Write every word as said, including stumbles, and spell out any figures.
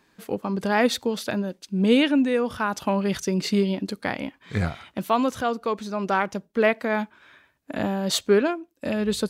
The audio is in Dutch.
of aan bedrijfskosten. En het merendeel gaat gewoon richting Syrië en Turkije. Ja. En van dat geld kopen ze dan daar ter plekke uh, spullen. Uh, dus dat